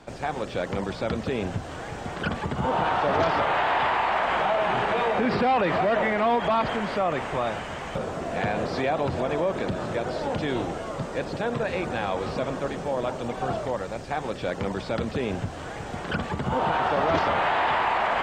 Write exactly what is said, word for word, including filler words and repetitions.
That's Havlicek, number seventeen. So Russell. Two Celtics working an old Boston Celtic play. And Seattle's Lenny Wilkins gets two. It's ten to eight now with seven thirty-four left in the first quarter. That's Havlicek, number seventeen. So Russell.